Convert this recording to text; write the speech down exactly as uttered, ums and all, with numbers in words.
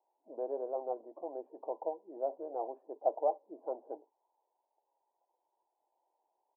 bere belaunaldiko Mexikoko idazle nagusietakoa izan zen.